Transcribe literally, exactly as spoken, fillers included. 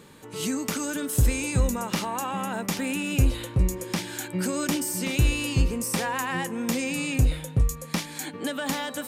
You couldn't feel my heartbeat, couldn't see inside me, never had the